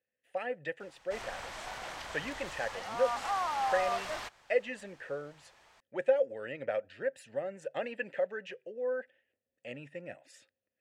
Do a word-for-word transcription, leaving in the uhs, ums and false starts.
five different spray patterns, so you can tackle nooks, crannies, edges, and curves without worrying about drips, runs, uneven coverage, or anything else.